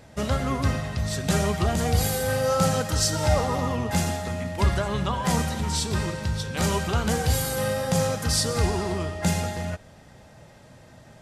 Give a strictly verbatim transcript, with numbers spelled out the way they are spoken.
Lalu senel planeta Sol, non importa il nord e il sud, senel planeta Sol.